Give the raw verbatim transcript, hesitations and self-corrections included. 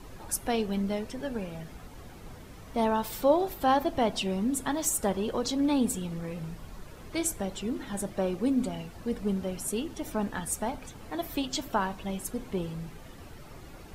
box bay window to the rear. There are four further bedrooms and a study or gymnasium room. This bedroom has a bay window with window seat to front aspect and a feature fireplace with beam.